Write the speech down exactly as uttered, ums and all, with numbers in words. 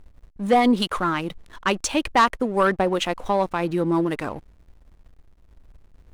Then he cried, "I take back the word by which I qualified you a moment ago.